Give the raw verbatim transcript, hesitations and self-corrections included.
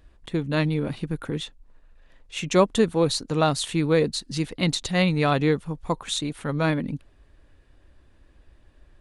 to have known you a hypocrite." She dropped her voice at the last few words, as if entertaining the idea of hypocrisy for a moment.